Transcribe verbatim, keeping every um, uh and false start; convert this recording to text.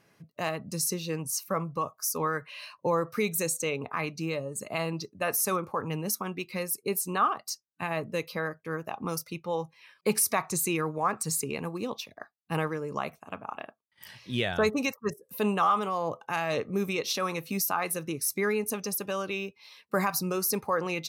uh, decisions from books or or pre-existing ideas. And that's so important in this one because it's not uh, the character that most people expect to see or want to see in a wheelchair. And I really like that about it. Yeah. So I think it's this phenomenal uh, movie. It's showing a few sides of the experience of disability. Perhaps most importantly, it